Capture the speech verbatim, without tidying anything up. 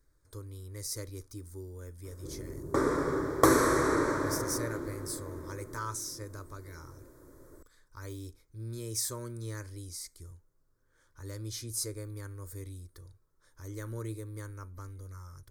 tonine, serie tv e via dicendo. Questa sera penso alle tasse da pagare, ai miei sogni a rischio, alle amicizie che mi hanno ferito, agli amori che mi hanno abbandonato.